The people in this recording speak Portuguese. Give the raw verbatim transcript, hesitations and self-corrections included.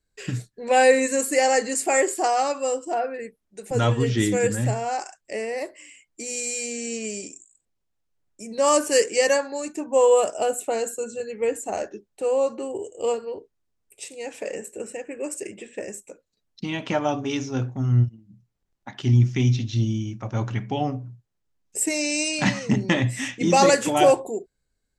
Mas assim, ela disfarçava, sabe? Fazia um Dava o jeito de jeito, né? disfarçar, é. E, e nossa, e era muito boa as festas de aniversário. Todo ano tinha festa. Eu sempre gostei de festa. Tinha aquela mesa com aquele enfeite de papel crepom. Sim! E Isso é bala de claro. coco.